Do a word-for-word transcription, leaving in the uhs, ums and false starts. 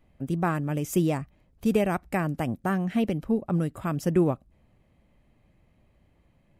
สันติบาลมาเลเซียที่ได้รับการแต่งตั้งให้เป็นผู้อำนวยความสะดวก